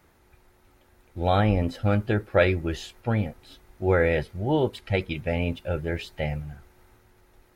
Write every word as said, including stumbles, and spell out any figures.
Lions hunt their prey with sprints, whereas wolves take advantage of their stamina.